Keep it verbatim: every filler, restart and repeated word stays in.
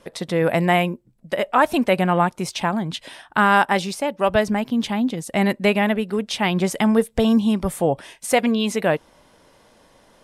to do, and they, they I think they're going to like this challenge. Uh, as you said, Robbo's making changes, and they're going to be good changes, and we've been here before, seven years ago.